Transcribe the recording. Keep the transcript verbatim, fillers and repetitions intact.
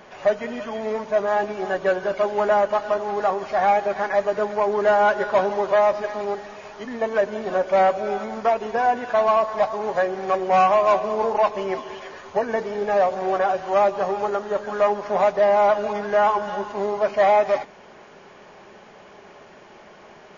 فاجلدوهم ثمانين جلدة ولا تقبلوا لهم شهادة أبدا وأولئك هم الفاسقون إلا الذين تابوا من بعد ذلك وأصلحوا فإن الله غفور رحيم. والذين يرمون أزواجهم ولم يكن لهم شهداء إلا أنفسهم فشهادة